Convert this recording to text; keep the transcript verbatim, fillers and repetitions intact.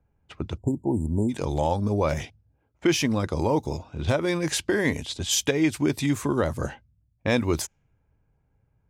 It's with the people you meet along the way. Fishing like a local is having an experience that stays with you forever. And with